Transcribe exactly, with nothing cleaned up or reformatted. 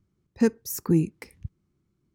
Pipsqueak.